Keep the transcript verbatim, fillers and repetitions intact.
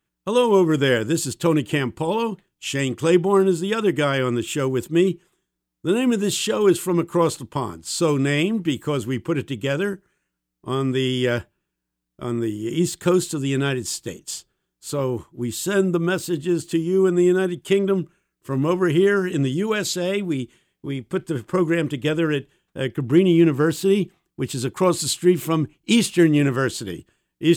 Hello over there. This is Tony Campolo. Shane Claiborne is the other guy on the show with me. The name of this show is From Across the Pond. So named because we put it together on the uh, on the east coast of the United States. So we send the messages to you in the United Kingdom from over here in the U S A. We we put the program together at uh, Cabrini University, which is across the street from Eastern University. Eastern